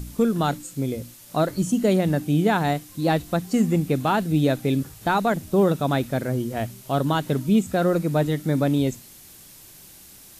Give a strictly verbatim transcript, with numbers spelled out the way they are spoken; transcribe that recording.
full marks मिले और इसी का यह नतीजा है कि आज पच्चीस दिन के बाद भी यह फिल्म ताबड़तोड़ कमाई कर रही है और मात्र बीस करोड़ के बजट में बनी इस